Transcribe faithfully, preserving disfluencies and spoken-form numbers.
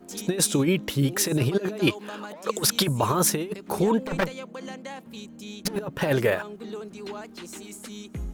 उसने सुई ठीक से नहीं लगाई तो उसकी बांह से खून टपक फैल गया।